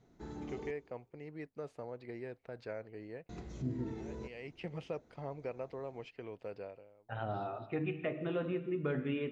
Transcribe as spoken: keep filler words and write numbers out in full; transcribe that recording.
क्योंकि कंपनी भी इतना समझ गई है, इतना जान गई है, एआई के मतलब काम करना थोड़ा मुश्किल होता जा रहा है अब। हाँ, क्योंकि टेक्नोलॉजी इतनी बढ़ रही है